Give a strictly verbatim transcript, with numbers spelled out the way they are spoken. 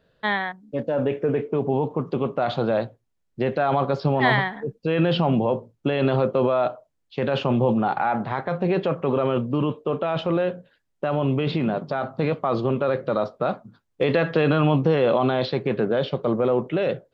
হ্যাঁ, এটা দেখতে দেখতে উপভোগ করতে করতে আসা যায়, যেটা আমার কাছে মনে হয় হ্যাঁ, ট্রেনে সম্ভব, প্লেনে হয়তো বা সেটা সম্ভব না। আর ঢাকা থেকে চট্টগ্রামের দূরত্বটা আসলে তেমন বেশি না, চার থেকে পাঁচ ঘন্টার একটা রাস্তা। এটা ট্রেনের মধ্যে অনায়াসে কেটে যায় সকালবেলা উঠলে।